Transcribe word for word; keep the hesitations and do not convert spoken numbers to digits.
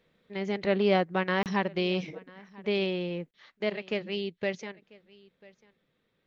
en realidad van a dejar de, de, de requerir perso-